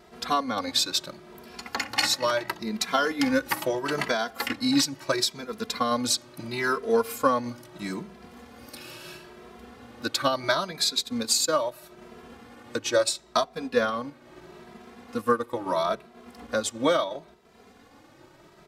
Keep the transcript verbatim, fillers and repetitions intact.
tom mounting system. Slide the entire unit forward and back for ease and placement of the toms near or from you. The tom mounting system itself adjusts up and down the vertical rod, as well